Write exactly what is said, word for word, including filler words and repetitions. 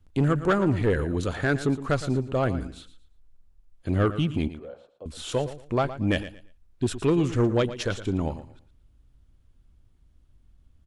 In her brown hair was a handsome crescent of diamonds, and her evening dress of soft black net disclosed her white chest and arms.